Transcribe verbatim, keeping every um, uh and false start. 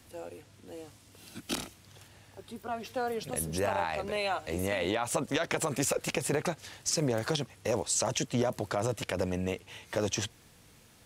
Teorije, ne ja. A ti praviš teorije što sam šta rekla, ne ja. Ne, ja sad, ja kad sam ti sad, ti kad si rekla, sam ja kažem, evo, sad ću ti ja pokazati kada me ne, kada ću